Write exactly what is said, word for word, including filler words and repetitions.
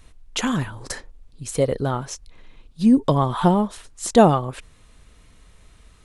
"Child," he said at last, "you are half-starved."